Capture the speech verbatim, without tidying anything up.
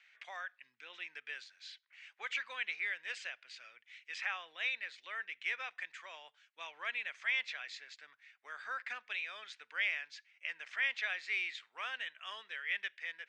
part in building the business. What you're going to hear in this episode is how Elaine has learned to give up control while running a franchise system where her company owns the brands and the franchisees run and own their independent